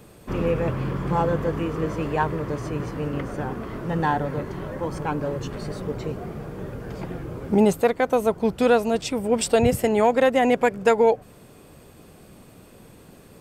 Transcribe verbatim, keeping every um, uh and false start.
Владата да излезе јавно да се извини за на народот по скандалот што се случи. Министерката за култура значи воопшто не се ни огради, а не пак да го